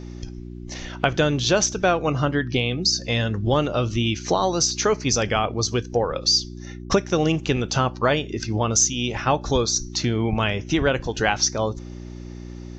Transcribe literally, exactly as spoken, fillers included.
I've done just about one hundred games, and one of the flawless trophies I got was with Boros. Click the link in the top right if you want to see how close to my theoretical draft skeleton